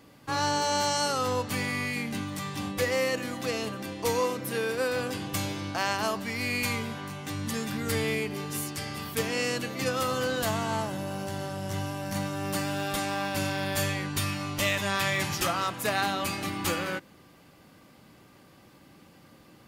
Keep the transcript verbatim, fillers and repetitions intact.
I'll be better when I'm older. I'll be the greatest fan of your life. And I have dropped out.